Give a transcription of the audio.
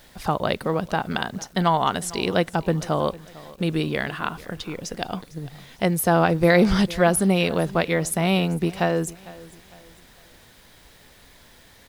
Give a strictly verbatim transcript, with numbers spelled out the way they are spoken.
felt like or what that meant, in all honesty, like up until maybe a year and a half or two years ago. And so I very much resonate with what you're saying, because